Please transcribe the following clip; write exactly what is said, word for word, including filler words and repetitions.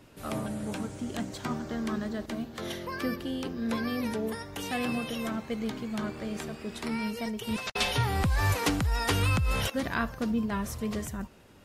बहुत ही अच्छा होटल माना जाता है, क्योंकि मैंने बहुत सारे होटल वहाँ पे देखे, वहाँ पे ऐसा कुछ भी नहीं था। लेकिन अगर आप कभी लास वेगास